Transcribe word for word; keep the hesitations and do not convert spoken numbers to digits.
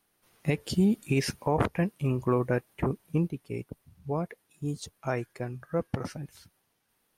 A key is often included to indicate what each icon represents.